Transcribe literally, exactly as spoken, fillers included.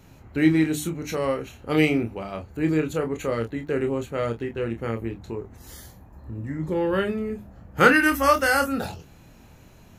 three liter supercharged. I mean, wow, three liter turbocharged, three thirty horsepower, three thirty pound feet of torque. You gonna run you one hundred and four thousand dollars.